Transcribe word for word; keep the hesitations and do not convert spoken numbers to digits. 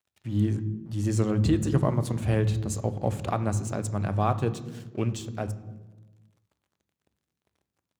wie die Saisonalität sich auf Amazon verhält, das auch oft anders ist, als man erwartet und als